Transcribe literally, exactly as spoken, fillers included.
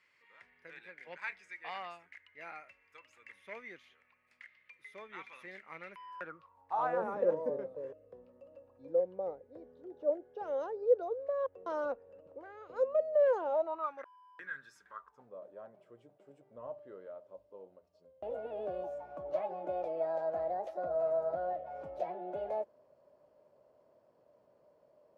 Tabii öyle. Tabii. Hop. Herkese gelmek Aa, ya Sovyer. Sovyer senin ananı s**erim. Hayır hayır. Elon Musk. Elon Musk. Amına. Ananı amına. En öncesi baktım da yani çocuk çocuk ne yapıyor ya tatlı olmak için. Kendime